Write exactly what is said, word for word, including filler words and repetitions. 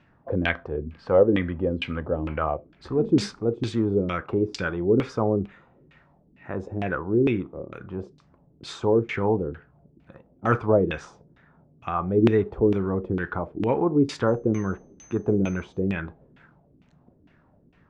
connected. So everything begins from the ground up. So let's just let's just use a case study. What if someone has had a really uh, just sore shoulder, arthritis? Uh, maybe they tore the rotator cuff. What would we start them or get them to understand?